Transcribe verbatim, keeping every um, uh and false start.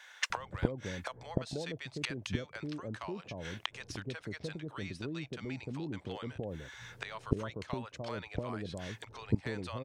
Program help more Mississippians get to and through college to get certificates and degrees that lead to meaningful employment. They offer free college planning advice, including hands-on